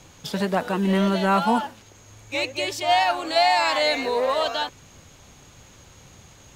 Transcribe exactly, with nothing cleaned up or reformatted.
Società camminando dopo. Che che c'è un